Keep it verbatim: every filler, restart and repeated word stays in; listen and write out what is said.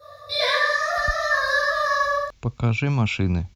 покажи машины